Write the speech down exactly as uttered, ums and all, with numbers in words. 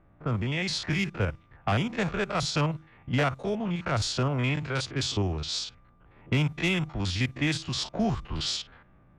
também a escrita, a interpretação e a comunicação entre as pessoas. Em tempos de textos curtos,